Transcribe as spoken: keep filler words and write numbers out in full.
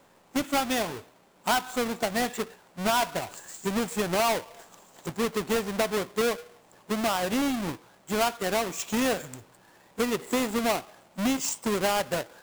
E Flamengo? Absolutamente nada. E no final, o português ainda botou o Marinho de lateral esquerdo. Ele fez uma misturada